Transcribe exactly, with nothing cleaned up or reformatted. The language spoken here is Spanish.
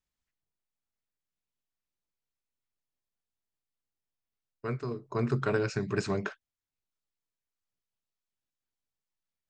¿Cuánto, cuánto cargas en press banca?